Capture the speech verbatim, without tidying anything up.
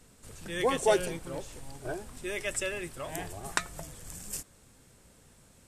Si deve cacciare il ritrovo. Eh? Si deve cacciare il ritrovo. Eh.